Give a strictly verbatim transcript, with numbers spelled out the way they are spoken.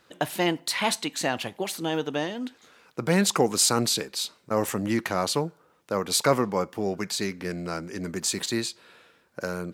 A fantastic soundtrack. What's the name of the band? The band's called The Sunsets. They were from Newcastle. They were discovered by Paul Witzig in um, in the mid-sixties. And